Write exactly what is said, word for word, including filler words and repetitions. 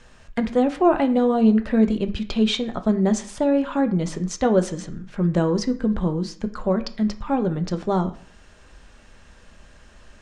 and therefore I know I incur the imputation of unnecessary hardness and stoicism from those who compose the court and parliament of love.